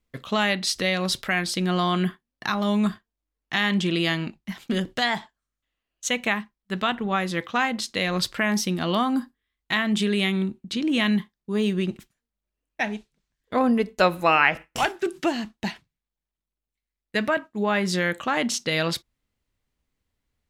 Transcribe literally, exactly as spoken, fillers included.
the Clydesdales prancing along, along Anglian, sekä the Budweiser Clydesdales prancing along, and Gillian, Gillian waving. On nyt on vaikka. The Budweiser Clydesdales